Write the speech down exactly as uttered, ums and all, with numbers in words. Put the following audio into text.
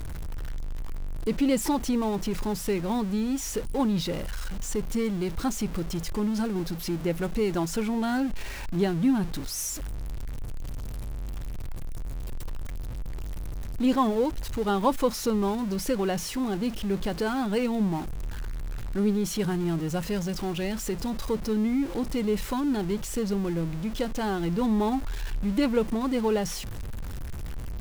Et puis les sentiments anti-français grandissent au Niger. C'était les principaux titres que nous allons tout de suite développer dans ce journal. Bienvenue à tous. L'Iran opte pour un renforcement de ses relations avec le Qatar et Oman. Le ministre iranien des Affaires étrangères s'est entretenu au téléphone avec ses homologues du Qatar et d'Oman du développement des relations.